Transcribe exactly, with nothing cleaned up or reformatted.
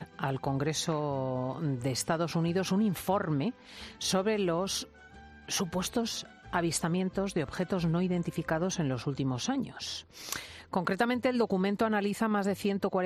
al Congreso de Estados Unidos un informe sobre los supuestos avistamientos de objetos no identificados en los últimos años. Concretamente, el documento analiza más de ciento cuarenta